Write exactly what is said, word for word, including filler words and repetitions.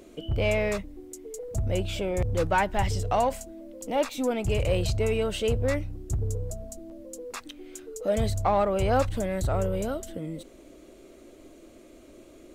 right there. Make sure the bypass is off. Next, you want to get a stereo shaper. Turn this all the way up, turn this all the way up, turn this